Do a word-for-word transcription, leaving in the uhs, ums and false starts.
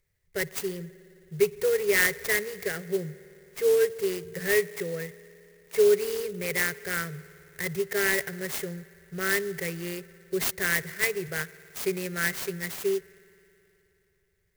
पश्चिम Victoria चानीगाहुम, चोर के घर चोर, चोरी मेरा काम, अधिकार अमसुंग मान गए उस्ताद हाइरिबा सिनेमा सिंह असी